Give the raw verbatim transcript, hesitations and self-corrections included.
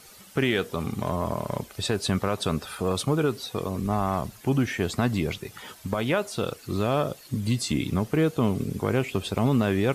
при этом пятьдесят семь процентов смотрят на будущее с надеждой, боятся за детей, но при этом говорят, что все равно, наверное,